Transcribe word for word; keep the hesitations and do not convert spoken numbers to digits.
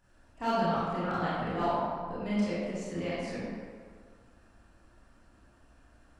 Haldenhoff did not like it at all, but Mintek insisted the answer.